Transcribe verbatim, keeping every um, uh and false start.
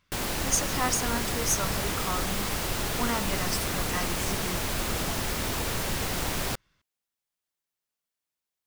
مثل ترس من توی ساحل کارون، اونم یه دستور غریزی بود.